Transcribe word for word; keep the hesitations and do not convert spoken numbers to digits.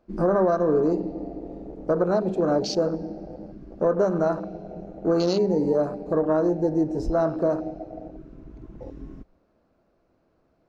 horena waanu yiri barnaamij wanaagsan oo dhanna weyneynaya kor u qaadida diinta islaamka